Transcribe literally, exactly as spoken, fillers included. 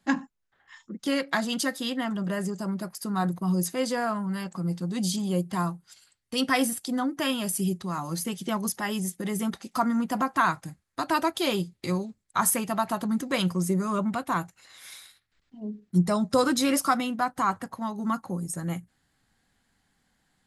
Porque a gente aqui, né, no Brasil tá muito acostumado com arroz e feijão, né, comer todo dia e tal. Tem países que não têm esse ritual. Eu sei que tem alguns países, por exemplo, que comem muita batata. Batata, ok. Eu aceito a batata muito bem, inclusive eu amo batata. Sim. Então, todo dia eles comem batata com alguma coisa, né?